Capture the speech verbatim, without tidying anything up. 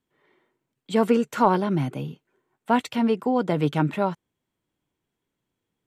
Jag vill tala med dig. Vart kan vi gå där vi kan prata?